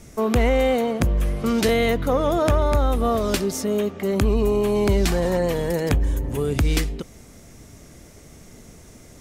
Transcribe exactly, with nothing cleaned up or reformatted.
मैं देखो और से कहीं मैं वही तो